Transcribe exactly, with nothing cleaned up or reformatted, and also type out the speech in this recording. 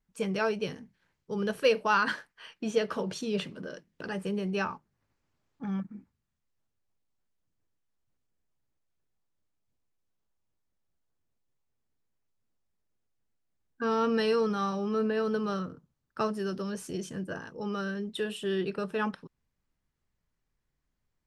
减掉一点我们的废话，一些口屁什么的，把它减减掉。嗯，呃，没有呢，我们没有那么高级的东西，现在我们就是一个非常普。